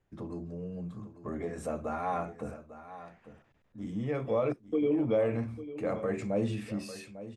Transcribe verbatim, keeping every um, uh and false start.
todo mundo, organizar data. E agora escolher o lugar, né? Que é a parte mais difícil.